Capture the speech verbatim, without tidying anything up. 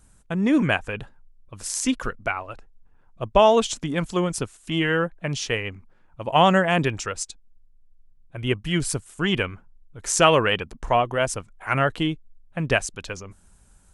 A new method of secret ballot abolished the influence of fear and shame, of honor and interest, and the abuse of freedom accelerated the progress of anarchy and despotism.